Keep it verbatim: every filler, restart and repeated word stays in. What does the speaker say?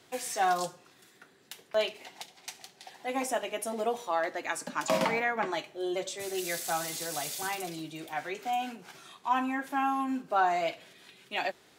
So, like, like I said, like it's a little hard, like as a content creator, when like literally your phone is your lifeline and you do everything on your phone. But, you know, if